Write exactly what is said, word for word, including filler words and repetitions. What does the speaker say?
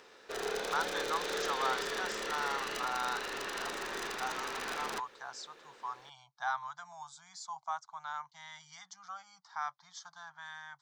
من نظام کشاورزی هستم و قرار دارم با کسرا طوفانی در مورد موضوعی صحبت کنم که یه جورایی تبدیل شده به